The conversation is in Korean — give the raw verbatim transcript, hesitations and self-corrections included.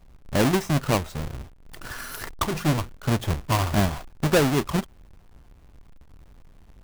앨리슨 크라우스. 컨트리 음악. 그렇죠. 아. 네. 그러니까 이게 컨